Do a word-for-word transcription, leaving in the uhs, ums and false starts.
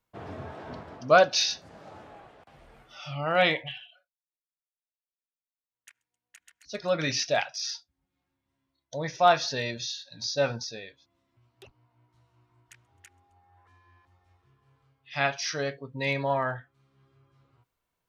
But, alright. Let's take a look at these stats. Only five saves and seven saves. Hat trick with Neymar.